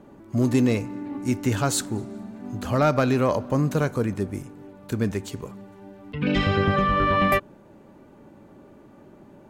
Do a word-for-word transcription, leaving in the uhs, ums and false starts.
ମୁଁ ଦିନେ ଇତିହାସକୁ ଧଳା ବାଲିର ଅପନ୍ତରା କରିଦେବି, ତୁମେ ଦେଖିବ।